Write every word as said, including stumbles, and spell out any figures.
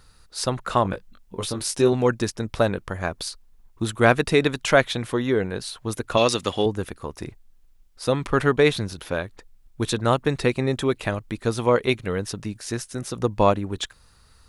Some comet, or some still more distant planet perhaps, whose gravitative attraction for Uranus was the cause of the whole difficulty. Some perturbations, in fact, which had not been taken into account because of our ignorance of the existence of the body which